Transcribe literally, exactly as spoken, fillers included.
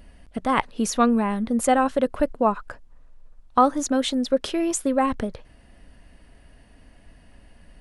At that, he swung round and set off at a quick walk. All his motions were curiously rapid.